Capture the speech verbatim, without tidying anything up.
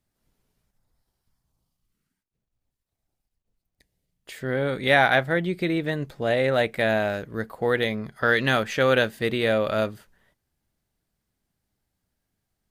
True. Yeah, I've heard you could even play like a recording or no, show it a video of